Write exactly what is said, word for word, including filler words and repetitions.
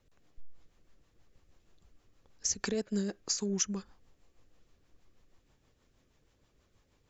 секретная служба